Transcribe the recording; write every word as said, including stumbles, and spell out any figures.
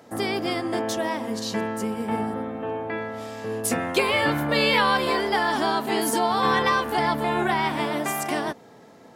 Sit in the trash you did. To give me all your love is all I've ever asked.